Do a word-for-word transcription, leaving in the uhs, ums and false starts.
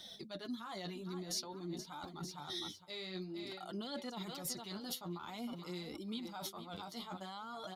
hvordan har jeg det egentlig med at sove med min partner? Øhm, og noget af det, der har gjort sig gældende for mig øh, i mine parforhold, det har været,